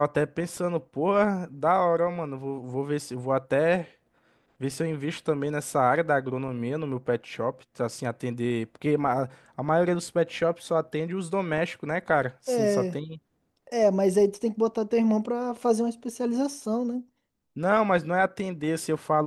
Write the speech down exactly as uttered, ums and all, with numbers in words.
Até pensando, porra, da hora, ó, mano. Vou, vou ver se vou até ver se eu invisto também nessa área da agronomia no meu pet shop, assim, atender, porque ma- a maioria dos pet shops só atende os domésticos, né, cara? Sim, só É, tem. é, mas aí tu tem que botar teu irmão pra fazer uma especialização, né? Não, mas não é atender, se eu falo